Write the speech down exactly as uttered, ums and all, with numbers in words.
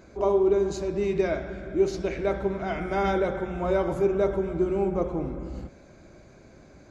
قولا سديدا يصلح لكم أعمالكم ويغفر لكم ذنوبكم